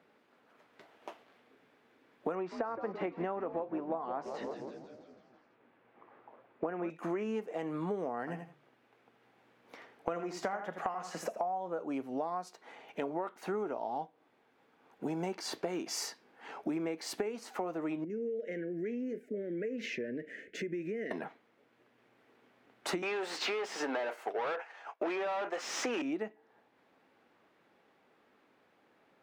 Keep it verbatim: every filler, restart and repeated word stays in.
When we stop and take note of what we lost, when we grieve and mourn, when we start to process all that we've lost and work through it all, we make space. We make space for the renewal and reformation to begin. To use Jesus as a metaphor, we are the seed